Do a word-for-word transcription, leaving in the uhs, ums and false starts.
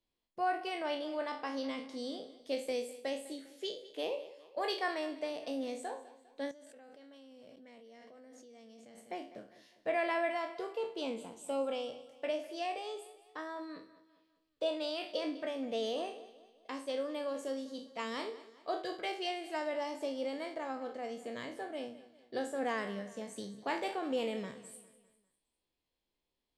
Porque no hay ninguna página aquí que se especifique únicamente en eso. Entonces creo que me, me haría conocida en ese aspecto. Pero la verdad, ¿tú qué piensas sobre, prefieres am, tener, emprender, hacer un negocio digital o tú prefieres, la verdad, seguir en el trabajo tradicional sobre los horarios y así? ¿Cuál te conviene más?